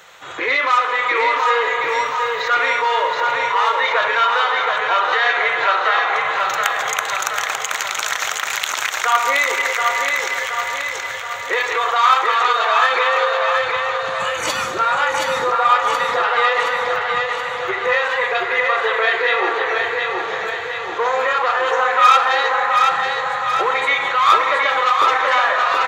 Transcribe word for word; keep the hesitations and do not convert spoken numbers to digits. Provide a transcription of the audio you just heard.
भीम आरती की ओर से सभी को हार्दिक अभिनंदन और जय भीम करता है। साथी एक जोरदार नारा लगाएंगे, नारा इतनी जोरदार होनी चाहिए कि देश की गद्दी पर से बैठे हुए कांग्रेस सरकार है, उनकी काम के लिए मुलाकात किया है।